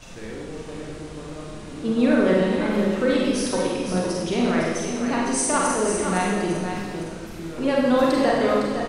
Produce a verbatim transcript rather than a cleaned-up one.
In year eleven and the previous topic, modus degeneratus, we have discussed electromagnetism. We have noted that there are